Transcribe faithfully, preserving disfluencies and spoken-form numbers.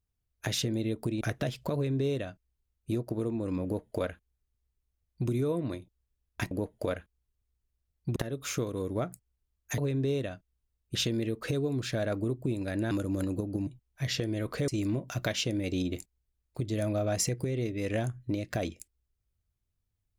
ashemereire kurinda atahikwaho embeera y'okubura omurimo gw'okukora. Buri omwe gw'okukora butari kushoororwa aho embeera eshemereire kuheebwa omushaara gurikwingana omurimo nigwo gumwe. Ashemereire kuheebwa akasiimo akashemereire kugira ngu abaase kwereeberera n'eka ye.